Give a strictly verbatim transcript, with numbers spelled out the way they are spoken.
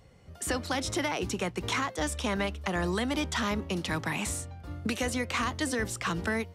So pledge today to get the Cat Does Kamek at our limited time intro price. Because your cat deserves comfort,